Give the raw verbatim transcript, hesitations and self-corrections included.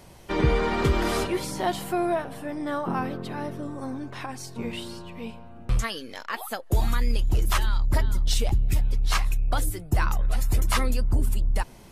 You said forever, now I drive alone past your street. I know, I tell all my niggas, cut the check, cut the check, bust it out, turn your goofy down.